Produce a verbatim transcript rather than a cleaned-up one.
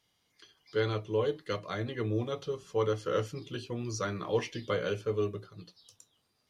Bernard Lloyd gab einige Monate vor der Veröffentlichung seinen Ausstieg bei Alphaville bekannt.